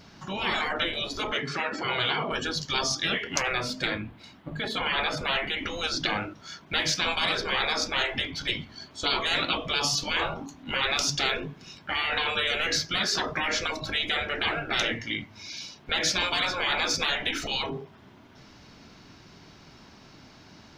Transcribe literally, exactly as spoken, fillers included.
two, I have to use the big front formula, which is plus eight minus ten. Okay, so minus ninety-two is done. Next number is minus ninety-three. So again a plus one minus ten, and on the units place subtraction of three can be done directly. Next number is minus ninety-four.